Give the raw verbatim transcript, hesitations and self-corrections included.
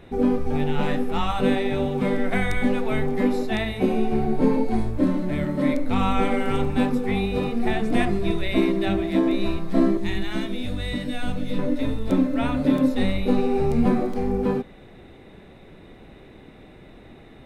When I thought I overheard a worker say, every car on that street has that U A W B, and I'm U A W too, I'm proud to say.